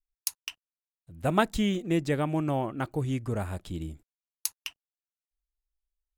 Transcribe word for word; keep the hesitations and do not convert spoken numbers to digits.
Thamaki nĩ njega mũno na kũhingũra hakiri.